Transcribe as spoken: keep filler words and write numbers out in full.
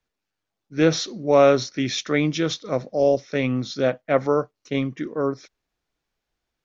This was the strangest of all things that ever came to earth.